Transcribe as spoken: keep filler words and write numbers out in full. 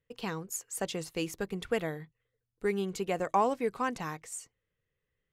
accounts such as Facebook and Twitter, bringing together all of your contacts,